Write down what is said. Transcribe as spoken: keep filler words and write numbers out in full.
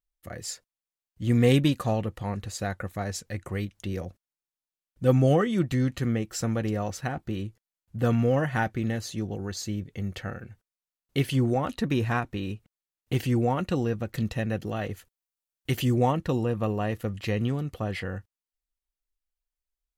sacrifice. You may be called upon to sacrifice a great deal. The more you do to make somebody else happy, the more happiness you will receive in turn. If you want to be happy, if you want to live a contented life, if you want to live a life of genuine pleasure,